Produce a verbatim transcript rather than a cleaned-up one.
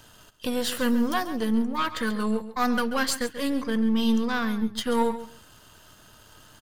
It is from London Waterloo on the West of England Main Line to